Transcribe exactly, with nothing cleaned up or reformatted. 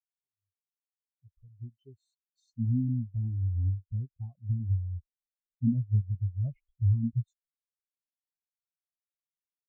The prodigious slinging bang broke out below, and everybody rushed down the street.